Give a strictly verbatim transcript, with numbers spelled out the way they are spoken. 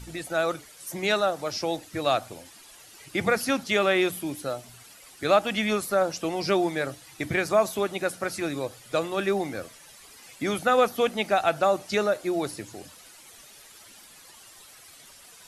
написано, говорит, смело вошел к Пилату и просил тело Иисуса. Пилат удивился, что он уже умер, и, призвав сотника, спросил его, давно ли умер. И, узнав от сотника, отдал тело Иосифу.